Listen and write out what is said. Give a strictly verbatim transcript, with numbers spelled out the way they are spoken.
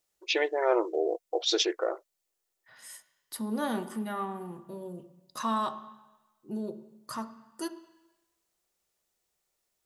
취미생활은 뭐 없으실까요? 저는 그냥 어 가 뭐 가끔